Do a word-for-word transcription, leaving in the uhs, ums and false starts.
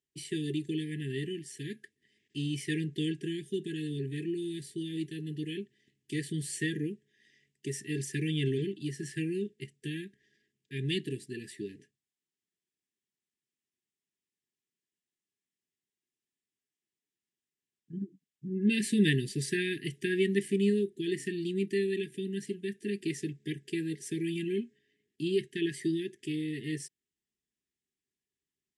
Servicio Agrícola Ganadero, el S A C, y hicieron todo el trabajo para devolverlo a su hábitat natural, que es un cerro, que es el Cerro Ñelol, y ese cerro está a metros de la ciudad. Más o menos, o sea, está bien definido cuál es el límite de la fauna silvestre, que es el parque del Cerro Ñelol, y está la ciudad, que es